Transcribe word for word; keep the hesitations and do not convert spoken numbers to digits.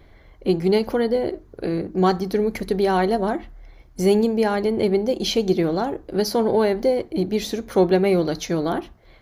E, Güney Kore'de e, maddi durumu kötü bir aile var. Zengin bir ailenin evinde işe giriyorlar ve sonra o evde e, bir sürü probleme yol açıyorlar.